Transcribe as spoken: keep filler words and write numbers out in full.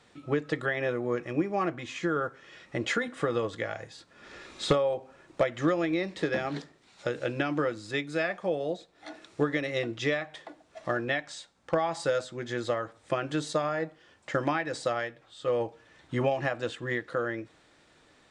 with the grain of the wood, and we want to be sure and treat for those guys. So by drilling into them a, a number of zigzag holes, we're going to inject our next process, which is our fungicide, termiticide, so you won't have this reoccurring